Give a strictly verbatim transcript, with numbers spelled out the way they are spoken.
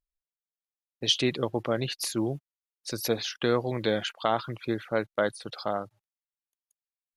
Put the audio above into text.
Es steht Europa nicht zu, zur Zerstörung der Sprachenvielfalt beizutragen.